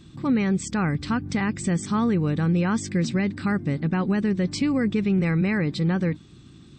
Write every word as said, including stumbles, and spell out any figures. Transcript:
Aquaman star talked to Access Hollywood on the Oscars red carpet about whether the two were giving their marriage another